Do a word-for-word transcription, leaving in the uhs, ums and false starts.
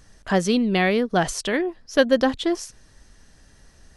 "Cousin Mary Leicester?" said the Duchess.